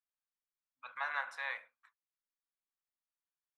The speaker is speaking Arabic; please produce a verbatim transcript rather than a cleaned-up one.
بتمنى انساك.